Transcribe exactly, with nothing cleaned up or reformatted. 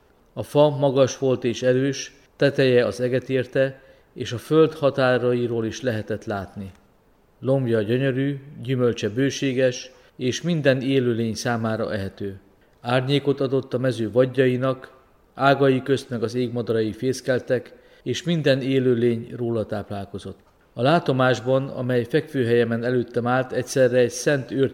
A fa magas volt és erős, teteje az eget érte, és a föld határairól is lehetett látni. Lombja gyönyörű, gyümölcse bőséges, és minden élőlény számára ehető. Árnyékot adott a mező vadjainak, ágai közt meg az égmadarai fészkeltek, és minden élőlény róla táplálkozott. A látomásban, amely fekvőhelyemen előttem állt, egyszerre egy szent őrt